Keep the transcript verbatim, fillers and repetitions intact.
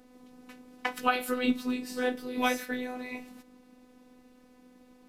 White for me, please. Red, please. White for Yoni.